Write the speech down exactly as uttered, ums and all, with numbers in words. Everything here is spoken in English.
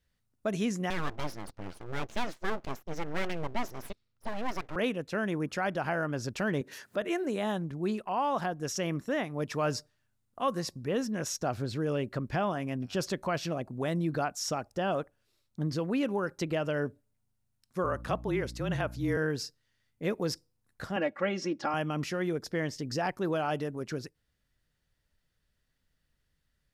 But he's now a business person. Like, his focus is in running the business. So he was a great attorney. We tried to hire him as attorney. But in the end, we all had the same thing, which was, oh, this business stuff is really compelling. And just a question of like when you got sucked out. And so we had worked together for a couple of years, two and a half years. It was kind of crazy time. I'm sure you experienced exactly what I did, which was